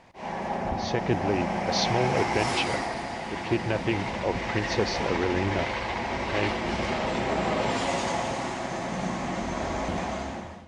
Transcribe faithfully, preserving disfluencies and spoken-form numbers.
Secondly, a small adventure, the kidnapping of Princess Arelina. And